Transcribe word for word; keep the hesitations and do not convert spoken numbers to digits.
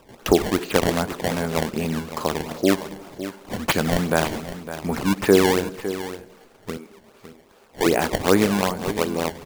توفیق کرامت کنه و این کار خوب همچنان در محیط بیعت‌های ما والا